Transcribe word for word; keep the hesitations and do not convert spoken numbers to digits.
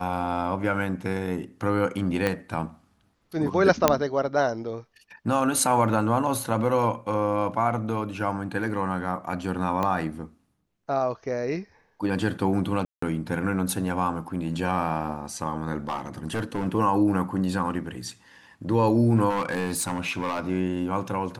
ovviamente proprio in diretta. Quindi voi la stavate guardando. No, noi stavamo guardando la nostra, però eh, Pardo, diciamo, in telecronaca aggiornava live. Ah, ok. Quindi a un certo punto uno a zero Inter, noi non segnavamo e quindi già stavamo nel baratro. A un certo punto uno a uno e quindi siamo ripresi. due a uno e siamo scivolati un'altra volta